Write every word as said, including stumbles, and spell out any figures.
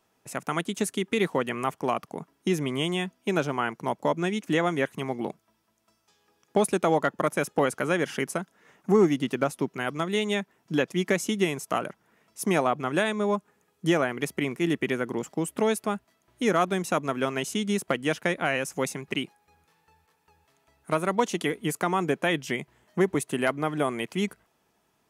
Автоматически переходим на вкладку «Изменения» и нажимаем кнопку «Обновить» в левом верхнем углу. После того, как процесс поиска завершится, вы увидите доступное обновление для Twika Cydia Installer. Смело обновляем его, делаем респринг или перезагрузку устройства и радуемся обновленной Cydia с поддержкой эй эс восемь точка три. Разработчики из команды Taiji выпустили обновленный Twik